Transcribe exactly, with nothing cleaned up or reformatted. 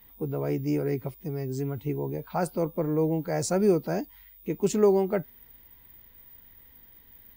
वो दवाई दी और एक हफ्ते में एक्जिमा ठीक हो गया। खास तौर पर लोगों का ऐसा भी होता है कि कुछ लोगों का